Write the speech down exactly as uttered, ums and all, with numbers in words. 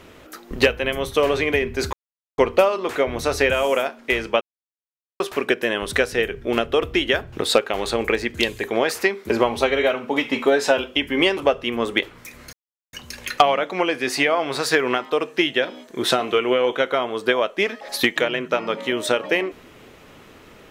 Ya tenemos todos los ingredientes cortados. Lo que vamos a hacer ahora es batirlos porque tenemos que hacer una tortilla. Los sacamos a un recipiente como este. Les vamos a agregar un poquitico de sal y pimienta. Batimos bien. Ahora, como les decía, vamos a hacer una tortilla usando el huevo que acabamos de batir. Estoy calentando aquí un sartén.